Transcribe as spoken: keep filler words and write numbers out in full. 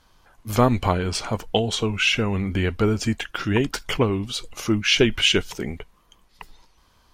Vampires have also shown the ability to create clothes through shape-shifting.